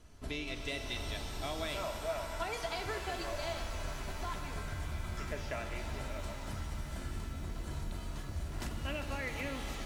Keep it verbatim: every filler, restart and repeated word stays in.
Being a dead ninja. Oh wait. No, no. Why is everybody dead? I thought you were. Because Sean hates you. I don't know. I'm gonna fire you.